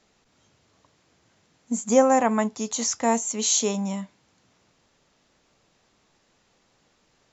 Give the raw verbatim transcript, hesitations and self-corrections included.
сделай романтическое освещение